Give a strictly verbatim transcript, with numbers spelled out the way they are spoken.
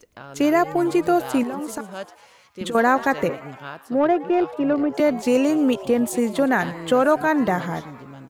ᱪᱮᱨᱟᱯᱩᱧᱡᱤ ᱫᱚ ᱥᱤᱞᱚᱝ ᱥᱟᱶ ᱡᱚᱲᱟᱣ ᱠᱟᱛᱮ ᱢᱚᱬᱮ ᱜᱮᱞ ᱠᱤᱞᱳᱢᱤᱴᱟᱨ ᱡᱮᱞᱮᱧ ᱢᱤᱫᱴᱮᱱ ᱥᱤᱨᱡᱚᱱᱟᱱ ᱪᱚᱨᱚᱠᱟᱱ ᱰᱟᱦᱟᱨ ᱾